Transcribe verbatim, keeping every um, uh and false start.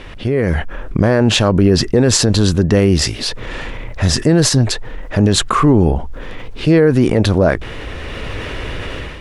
Here, man shall be as innocent as the daisies, as innocent and as cruel. Here the intellect